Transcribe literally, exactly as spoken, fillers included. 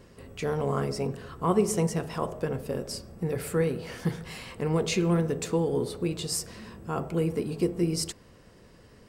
Journalizing, all these things have health benefits, and they're free. And once you learn the tools, we just uh, believe that you get these